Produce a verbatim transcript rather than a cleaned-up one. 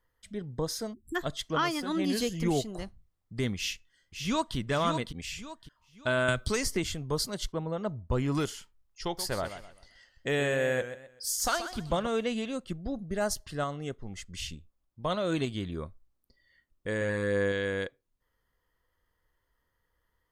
bir basın Heh, açıklaması aynen, henüz yok şimdi. demiş. Diyor ki devam diyor etmiş. Ki, diyor ki, diyor ee, PlayStation basın açıklamalarına bayılır. Çok, Çok sever. sever. Ee, ee, sanki, sanki bana öyle geliyor ki bu biraz planlı yapılmış bir şey. Bana öyle geliyor. Ee,